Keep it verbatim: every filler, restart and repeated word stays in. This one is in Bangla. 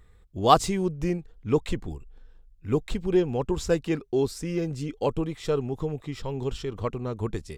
ওয়াছীঊদ্দিন, লক্ষ্মীপুর, লক্ষ্মীপুরে মোটরসাইকেল ও সিএনজি অটোরিকশার মুখোমুখি সংঘর্ষের ঘটনা ঘটেছে